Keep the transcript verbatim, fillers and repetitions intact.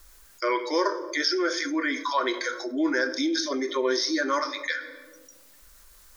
El corb és una figura icònica comuna dins la mitologia nòrdica.